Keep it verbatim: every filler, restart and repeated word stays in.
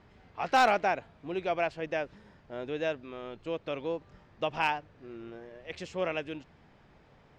हतार हतार मुलुकी अपराध संहिता दुई हजार चौहत्तरको दफा एक सय सोह्रलाई जुन